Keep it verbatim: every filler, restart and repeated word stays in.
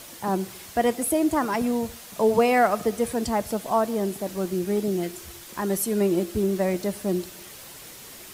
Um, but at the same time, are you aware of the different types of audience that will be reading it? I'm assuming it being very different.